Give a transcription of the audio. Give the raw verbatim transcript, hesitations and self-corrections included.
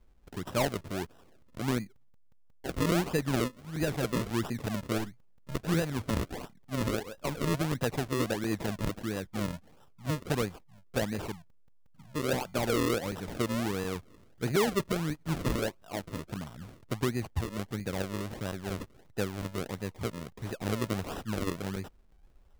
for Salvatore. I mean, I know that, you know, you guys have those racing coming forward, but you having a, you know, anything like that so about really jumping up three and a half moon, you could have done this a lot down the wall as a full rail. But here's the thing that you can walk out to the command. The biggest partner thing that all the strategies that are going to go on that equipment, because I'm never going to smell it when they